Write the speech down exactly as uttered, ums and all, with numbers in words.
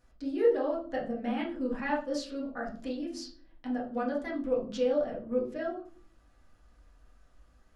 Do you know that the men who have this room are thieves, and that one of them broke jail at Rooteville?